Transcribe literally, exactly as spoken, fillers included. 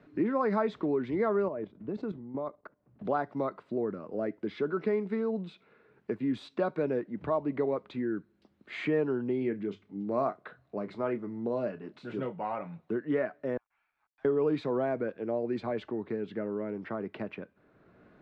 These are like high schoolers. You gotta realize, this is muck, black muck, Florida. Like the sugarcane fields, if you step in it, you probably go up to your shin or knee and just muck. Like it's not even mud. It's There's just, no bottom. There, yeah, and they release a rabbit, and all these high school kids got to run and try to catch it.